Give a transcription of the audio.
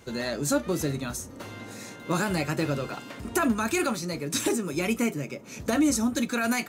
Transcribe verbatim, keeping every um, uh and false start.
でウソップを連れてきます。わかんない、勝てるかどうか。多分負けるかもしれないけど、とりあえずもうやりたいってだけ。ダメージ本当に食らわない